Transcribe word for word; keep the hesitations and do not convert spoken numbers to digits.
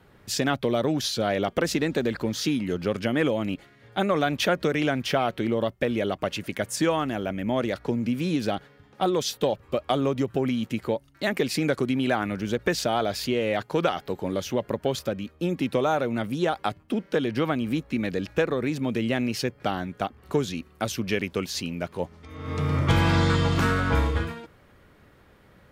Il Senato La Russa e la Presidente del Consiglio, Giorgia Meloni, hanno lanciato e rilanciato i loro appelli alla pacificazione, alla memoria condivisa, allo stop all'odio politico, e anche il sindaco di Milano, Giuseppe Sala, si è accodato con la sua proposta di intitolare una via a tutte le giovani vittime del terrorismo degli anni settanta, così ha suggerito il sindaco.